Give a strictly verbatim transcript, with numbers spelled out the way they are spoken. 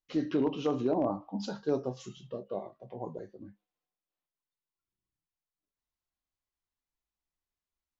que pilotos de avião, ah, com certeza tá, tá, tá, tá pra rodar aí também.